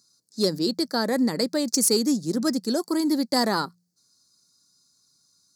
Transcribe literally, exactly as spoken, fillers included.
என் வீட்டுக்காரர் நடைப்பயிற்சி செய்து இருபது கிலோ குறைந்து விட்டாரா?